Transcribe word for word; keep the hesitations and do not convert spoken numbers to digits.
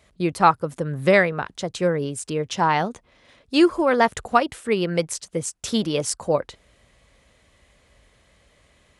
You talk of them very much at your ease, dear child, you who are left quite free amidst this tedious court.